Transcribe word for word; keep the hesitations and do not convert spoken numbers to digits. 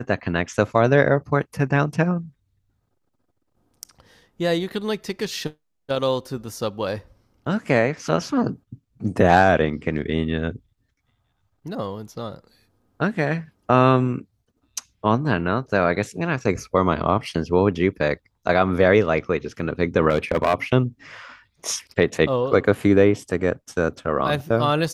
that connects the farther airport to downtown? Yeah, you can like take a shuttle to the subway. Okay, so it's not that inconvenient. No, it's not. Okay. Um, on that note, though, I guess I'm gonna have to explore my options. What would you pick? Like, I'm very likely just gonna pick the road trip option. It take take Oh, like a few days to get to I've Toronto. honestly